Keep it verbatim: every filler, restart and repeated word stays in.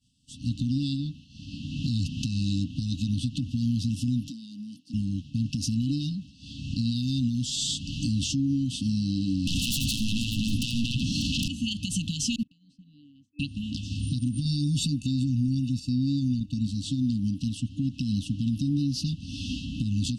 acordado este, para que nosotros podamos hacer frente a nuestro parque salarial y a los insumos. Eh, ¿Cuál fue esta situación? La propiedad usa que ellos no han recibido una autorización de aumentar sus cuotas de la superintendencia, pero nosotros